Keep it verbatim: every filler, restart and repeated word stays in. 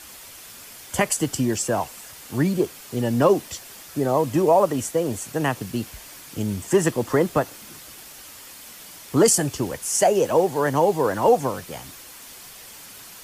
Text it to yourself. Read it in a note. You know, do all of these things. It doesn't have to be in physical print, but listen to it. Say it over and over and over again.